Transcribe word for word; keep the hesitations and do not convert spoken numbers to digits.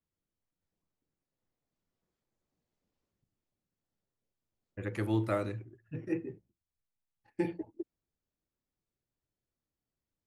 Já quer voltar, né?